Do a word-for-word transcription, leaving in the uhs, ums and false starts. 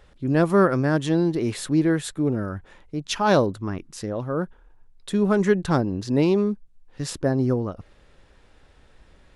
You never imagined a sweeter schooner. A child might sail her. Two hundred tons. Name, Hispaniola.